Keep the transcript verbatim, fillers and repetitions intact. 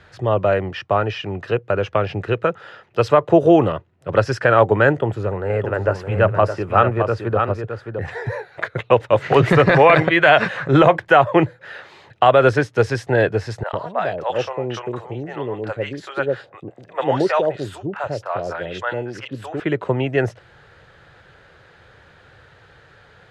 Das mal beim spanischen Grippe, bei der spanischen Grippe. Das war Corona. Aber das ist kein Argument, um zu sagen, nee, wenn das wieder nee, passiert, wann wird das wieder passieren? Klopf auf Holz, morgen wieder Lockdown. Aber das ist, das ist eine, das ist eine Arbeit, auch schon, schon Comedian und unterwegs zu sein. Man muss ja auch ein Superstar sein. Ich meine, es gibt so viele Comedians,